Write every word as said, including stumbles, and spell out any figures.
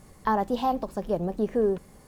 เอาละที่แห้งตกสะเก็ดเมื่อกี้คือ